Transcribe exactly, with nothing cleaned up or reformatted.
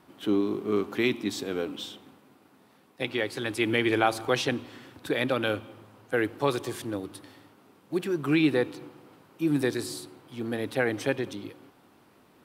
to uh, create this awareness. Thank you, Excellency. And maybe the last question to end on a very positive note. Would you agree that even that this humanitarian tragedy